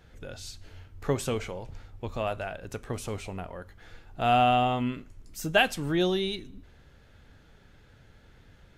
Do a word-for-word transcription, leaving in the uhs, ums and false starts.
this pro-social, we'll call it that. It's a pro-social network. Um, so that's really